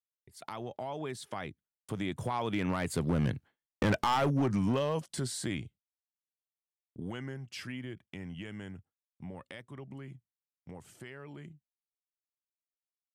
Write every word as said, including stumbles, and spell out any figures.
It's, I will always fight for the equality and rights of women. And I would love to see women treated in Yemen more equitably, more fairly,